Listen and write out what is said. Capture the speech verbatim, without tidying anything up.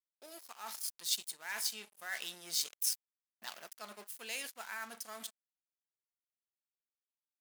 ongeacht de situatie waarin je zit. Nou, dat kan ik ook volledig beamen trouwens.